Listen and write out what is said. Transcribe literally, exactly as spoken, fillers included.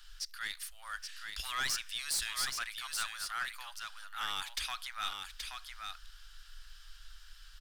It's great for it's great polarizing for views. So if somebody comes out with an article uh, talking about uh, talking about